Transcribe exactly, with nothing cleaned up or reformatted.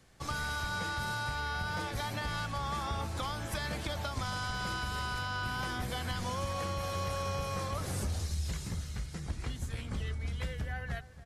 Ganamos con Sergio Tomás, ganamos.